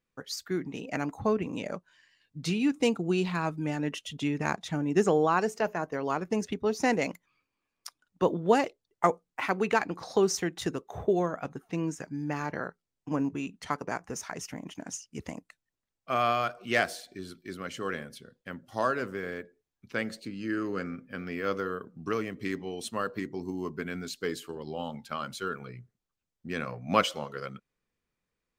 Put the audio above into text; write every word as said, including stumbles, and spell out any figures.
scrutiny. And I'm quoting you. Do you think we have managed to do that, Tony? There's a lot of stuff out there, a lot of things people are sending, but what are, have we gotten closer to the core of the things that matter when we talk about this high strangeness, you think? Uh, yes, is, is my short answer. And part of it, thanks to you and, and the other brilliant people, smart people who have been in this space for a long time, certainly, you know, much longer than